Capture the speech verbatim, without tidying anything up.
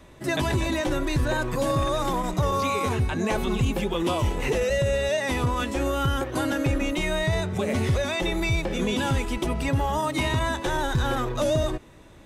Yeah, I never leave you alone. Hey, wajua mana mimi ni wewe, wewe ni mimi, mimi nawe kitu kimoja.